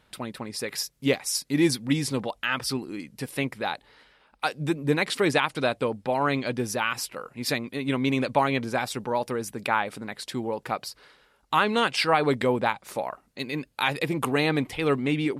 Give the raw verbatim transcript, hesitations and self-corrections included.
twenty twenty-six. Yes, it is reasonable, absolutely, to think that. Uh, the, the next phrase after that, though, barring a disaster, he's saying, you know, meaning that barring a disaster, Berhalter is the guy for the next two World Cups. I'm not sure I would go that far. And, and I, I think Graham and Taylor maybe